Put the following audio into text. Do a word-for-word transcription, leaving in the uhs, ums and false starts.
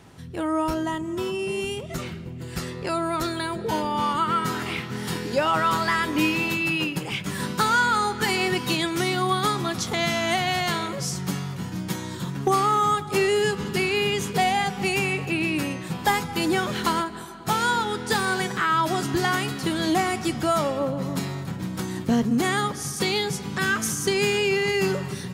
You're all I need. You're all I want. You're all I need. Oh, baby, give me one more chance. Won't you please let me back in your heart? Oh, darling, I was blind to let you go, but now since I see you,